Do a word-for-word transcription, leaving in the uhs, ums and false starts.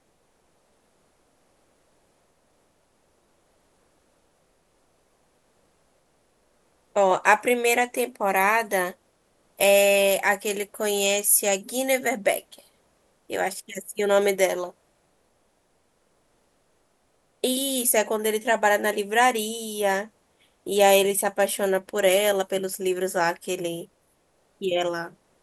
Ó, a primeira temporada é a que ele conhece a Guinevere Becker. Eu acho que é assim o nome dela. Isso, é quando ele trabalha na livraria. E aí ele se apaixona por ela, pelos livros lá que ele e ela.